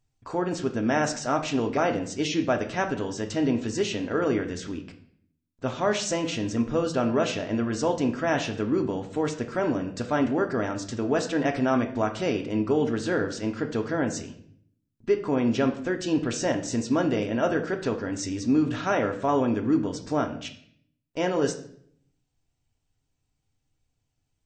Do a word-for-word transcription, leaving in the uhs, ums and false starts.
in accordance with the masks optional guidance issued by the capital's attending physician earlier this week. The harsh sanctions imposed on Russia and the resulting crash of the ruble forced the Kremlin to find workarounds to the Western economic blockade in gold reserves and cryptocurrency. Bitcoin jumped thirteen percent since Monday and other cryptocurrencies moved higher following the ruble's plunge. Analysts